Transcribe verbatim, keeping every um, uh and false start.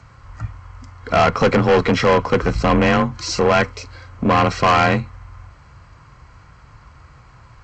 uh, click and hold control, click the thumbnail, select modify,